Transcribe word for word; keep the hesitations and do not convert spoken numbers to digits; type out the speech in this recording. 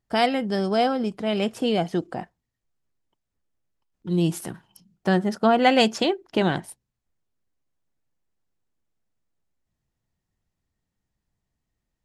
Cáele dos huevos, litro de leche y azúcar. Listo. Entonces coge la leche. ¿Qué más?